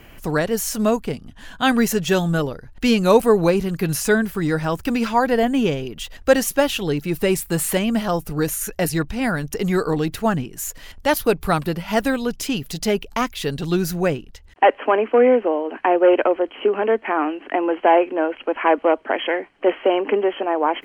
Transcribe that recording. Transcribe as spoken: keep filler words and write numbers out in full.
threat is smoking. I'm Risa Jill Miller. Being overweight and concerned for your health can be hard at any age, but especially if you face the same health risks as your parent in your early twenties. That's what prompted Heather Latif to take action to lose weight. At twenty-four years old, I weighed over two hundred pounds and was diagnosed with high blood pressure, the same condition I watched